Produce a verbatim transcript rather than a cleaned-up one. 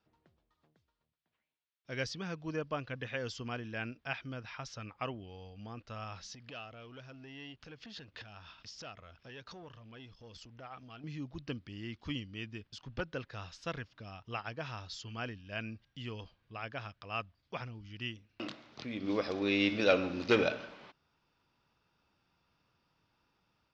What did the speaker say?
agaasimaha guud ee banka dhexe ee Somaliland Axmed Xasan Carwo maanta si gaar ah ula hadlayay telefishinka Star ayaa ka waramay hoos u dhac maalmihii ugu dambeeyay ku yimid isku beddelka sarifka lacagaha Somaliland iyo lacagaha qalaad waxna uu yiri ku yimid waxa weeye mid aan mudaba